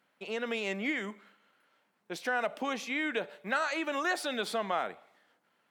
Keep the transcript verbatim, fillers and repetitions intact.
The enemy in you that's trying to push you to not even listen to somebody.